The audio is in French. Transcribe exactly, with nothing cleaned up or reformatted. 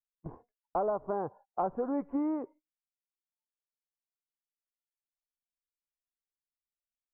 à la fin, à celui qui